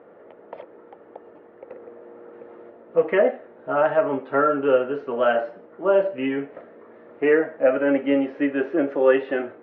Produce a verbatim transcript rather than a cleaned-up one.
Okay, I have them turned. Uh, this is the last last view here. Evident again, you see this insulation